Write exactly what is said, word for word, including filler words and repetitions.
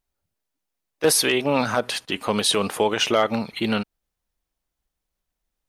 Deswegen hat die Kommission vorgeschlagen, Ihnen